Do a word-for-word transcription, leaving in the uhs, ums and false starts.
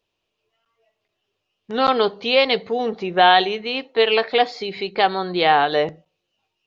Non ottiene punti validi per la classifica mondiale.